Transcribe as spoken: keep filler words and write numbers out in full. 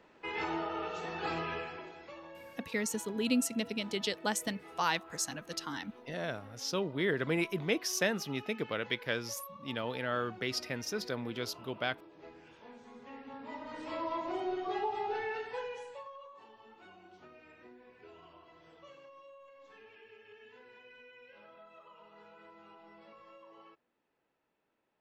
appears as a leading significant digit less than five percent of the time. Yeah, that's so weird. I mean, it, it makes sense when you think about it because, you know, in our base ten system, we just go back.